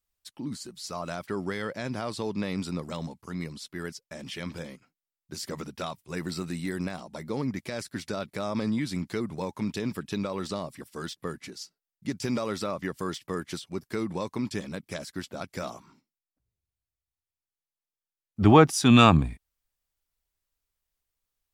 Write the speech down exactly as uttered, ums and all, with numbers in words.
Exclusive, sought-after, rare, and household names in the realm of premium spirits and champagne. Discover the top flavors of the year now by going to Caskers dot com and using code welcome ten for ten dollars off your first purchase. Get ten dollars off your first purchase with code welcome ten at Caskers dot com. The word tsunami.